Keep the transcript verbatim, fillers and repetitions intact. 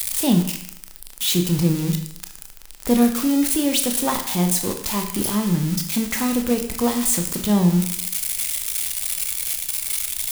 Think, she continued, that our queen fears the Flatheads will attack the island and try to break the glass of the dome.